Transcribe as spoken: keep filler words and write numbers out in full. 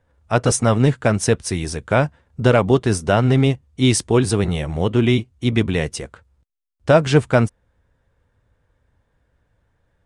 от основных концепций языка до работы с данными и использования модулей и библиотек. Также в конце